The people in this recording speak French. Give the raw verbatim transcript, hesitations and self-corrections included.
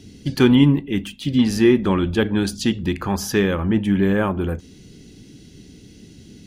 Chitonine est utilisée dans le diagnostic des cancers médullaires de la tête.